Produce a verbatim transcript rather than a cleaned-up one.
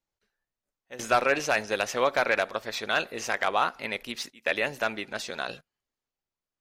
Els darrers anys de la seva carrera professional els acabà en equips italians d'àmbit nacional.